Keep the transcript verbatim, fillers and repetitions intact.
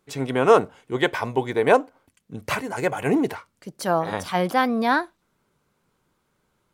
챙기면은 이게 반복이 되면 탈이 나게 마련입니다. 그렇죠. 네. 잘 잤냐?